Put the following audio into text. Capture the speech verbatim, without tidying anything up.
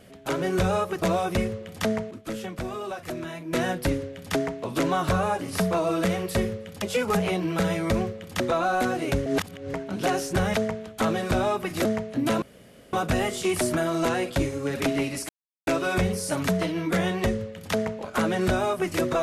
I'm in love with all of you. We push and pull like a magnet do. Although my heart is falling too. And you were in my room, body. And last night, I'm in love with you. And now my bedsheets smell like you. Every day discovering something brand new. Well, I'm in love with your body.